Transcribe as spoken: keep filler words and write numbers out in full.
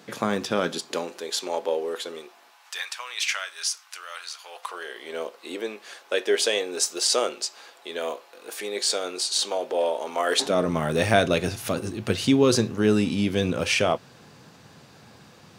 clientele, I just don't think small ball works. I mean, D'Antoni's tried this throughout his whole career. You know, even like they're saying this, the Suns. You know, the Phoenix Suns, small ball, Amari Stoudemire. They had like a, but he wasn't really even a shot.